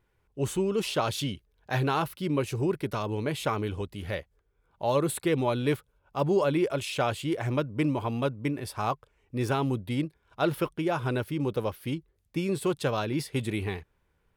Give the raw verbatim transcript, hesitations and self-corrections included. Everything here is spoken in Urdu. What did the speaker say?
اصول الشاشی احناف کی مشہور کتابوں میں شامل ہوتی ہے اور اس کے مؤلف ابو علی الشاشی احمد بن محمد بن اسحاق نظام الدین الفقیہ حنفی متوفی تین سو چوالیس ہجری ہیں.